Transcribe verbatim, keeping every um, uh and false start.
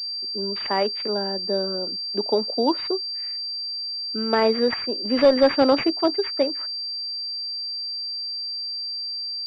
no site lá da do concurso, mas assim, visualização não sei quantos tem.